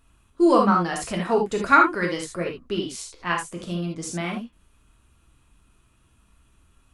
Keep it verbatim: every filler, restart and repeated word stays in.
"Who among us can hope to conquer this great beast?" asked the king in dismay.